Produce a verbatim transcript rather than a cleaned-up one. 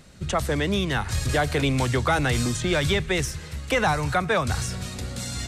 lucha femenina, Jacqueline Moyocana y Lucía Yepes quedaron campeonas.